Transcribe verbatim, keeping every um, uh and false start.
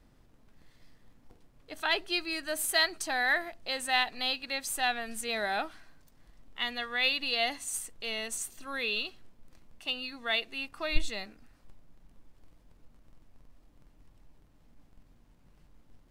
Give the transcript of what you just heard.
If I give you the center is at negative seven, zero, and the radius is three, can you write the equation?